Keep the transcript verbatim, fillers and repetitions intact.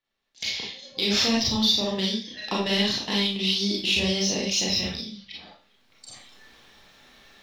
Une fois transformé, Homer a une vie joyeuse avec sa famille.